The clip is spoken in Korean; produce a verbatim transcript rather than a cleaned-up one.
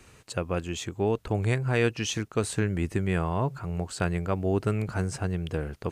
잡아주시고 동행하여 주실 것을 믿으며 강 목사님과 모든 간사님들 또